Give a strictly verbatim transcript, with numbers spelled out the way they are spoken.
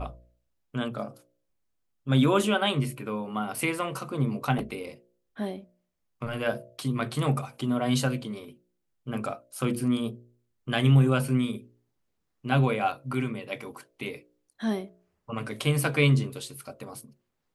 なんか、まあ、用事はないんですけど、まあ、生存確認も兼ねて、はい。この間、き、まあ、昨日か、昨日 ライン した時に、なんか、そいつに何も言わずに、名古屋グルメだけ送って、はい。もうなんか検索エンジンとして使ってますね。